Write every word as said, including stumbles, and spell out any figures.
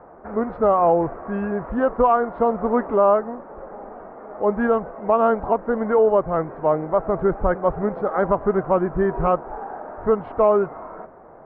Münchner aus, die vier zu eins schon zurücklagen und die dann Mannheim trotzdem in die Overtime zwangen, was natürlich zeigt, was München einfach für eine Qualität hat, für einen Stolz.